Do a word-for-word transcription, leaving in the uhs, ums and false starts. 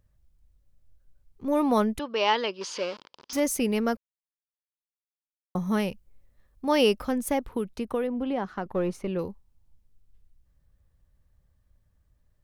মোৰ মনটো বেয়া লাগিছে যে চিনেমাখন নহয়। মই এইখন চাই ফূৰ্তি কৰিম বুলি আশা কৰিছিলোঁ।